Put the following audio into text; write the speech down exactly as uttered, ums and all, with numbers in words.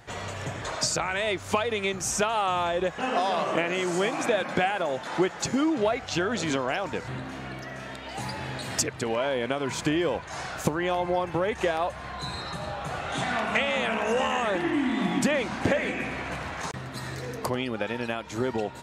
Sané fighting inside, oh. and he wins that battle with two white jerseys around him. Tipped away, another steal. Three on one breakout. And one. Dink, Pate. Queen with that in and out dribble.